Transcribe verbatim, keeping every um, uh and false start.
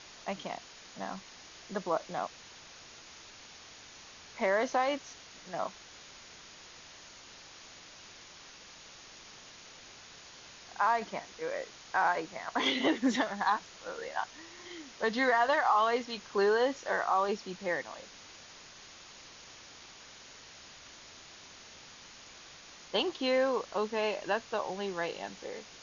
I can't. No. The blood. No. Parasites? No. I can't do it. I can't. Absolutely not. Would you rather always be clueless or always be paranoid? Thank you. Okay, that's the only right answer.